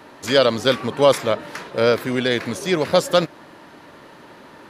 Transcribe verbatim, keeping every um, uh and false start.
زيارة مازالت متواصلة في ولاية مستير وخاصة